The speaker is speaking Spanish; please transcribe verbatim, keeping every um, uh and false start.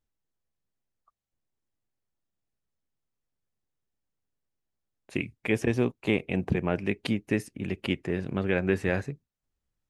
Sí, ¿qué es eso que entre más le quites y le quites, más grande se hace?